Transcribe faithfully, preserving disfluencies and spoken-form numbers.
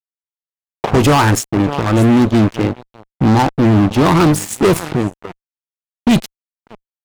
کجا هستیم که حالا میگیم که ما اونجا هم صفر هیچ